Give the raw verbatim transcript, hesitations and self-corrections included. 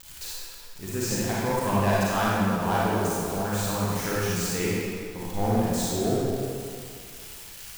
Is this an echo from that time when the Bible was the cornerstone of church and state, of home and school?